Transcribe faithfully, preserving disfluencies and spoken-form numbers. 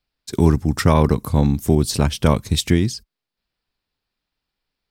audibletrial.com forward slash dark histories.